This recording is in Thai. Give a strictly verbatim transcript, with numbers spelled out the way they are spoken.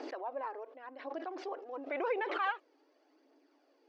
แต่ว่าเวลารดน้ำเนี่ยเขาก็ต้องสวดมนต์ไปด้วยนะคะ